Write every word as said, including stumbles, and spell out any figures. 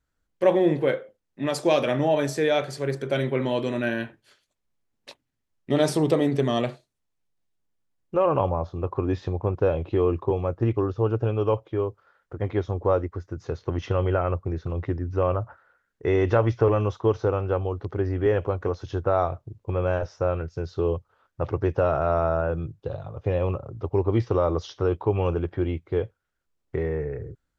Però comunque una squadra nuova in Serie A che si fa rispettare in quel modo non è, non è assolutamente male. No, no, no, ma sono d'accordissimo con te, anch'io il Como, ti dico, lo stavo già tenendo d'occhio perché anch'io sono qua di queste, cioè, sto vicino a Milano, quindi sono anche di zona, e già visto l'anno scorso erano già molto presi bene, poi anche la società come è messa, nel senso la proprietà, ehm, cioè, alla fine è una- da quello che ho visto la, la società del Como è una delle più ricche,